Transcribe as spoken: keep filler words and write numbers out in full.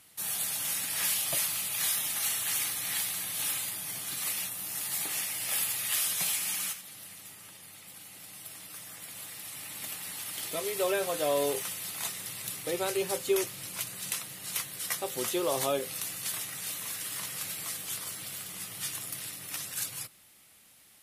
咁呢度咧，我就俾翻啲黑椒、黑胡椒落去，